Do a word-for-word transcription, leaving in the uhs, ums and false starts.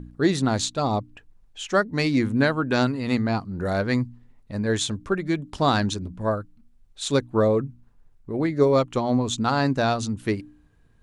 Reason I stopped, struck me you've never done any mountain driving, and there's some pretty good climbs in the park. Slick road, but we go up to almost nine thousand feet.